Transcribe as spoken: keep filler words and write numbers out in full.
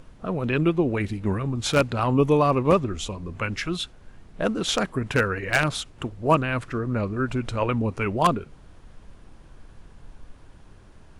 I went into the waiting room and sat down with a lot of others on the benches, and the secretary asked one after another to tell him what they wanted.